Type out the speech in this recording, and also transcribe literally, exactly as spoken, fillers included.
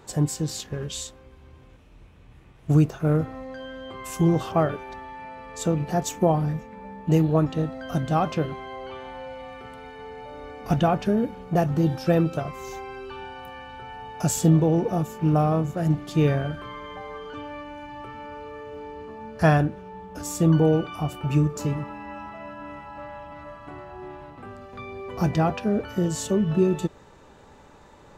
and sisters with her full heart. So that's why they wanted a daughter, a daughter that they dreamt of, a symbol of love and care, and a symbol of beauty. A daughter is so beautiful.